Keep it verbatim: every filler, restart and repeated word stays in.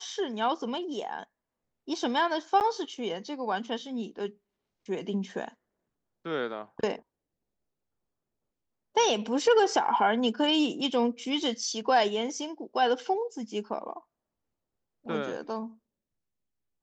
是你要怎么演，以什么样的方式去演，这个完全是你的决定权。对的，对。但也不是个小孩，你可以以一种举止奇怪、言行古怪的疯子即可了，我觉得。